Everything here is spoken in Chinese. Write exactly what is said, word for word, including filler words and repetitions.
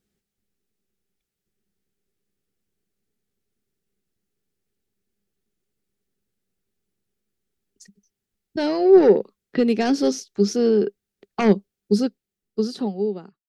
生物，可你刚刚说是不是？哦，不是，不是宠物吧？